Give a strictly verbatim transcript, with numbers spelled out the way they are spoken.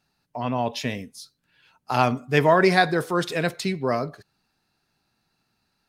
on all chains. Um, they've already had their first N F T rug.